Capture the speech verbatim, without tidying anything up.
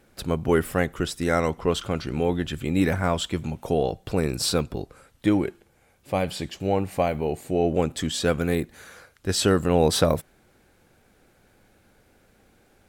To my boy Frank Cristiano, Cross Country Mortgage. If you need a house, give him a call. Plain and simple. Do it. five six one, five oh four, one two seven eight. They're serving all of South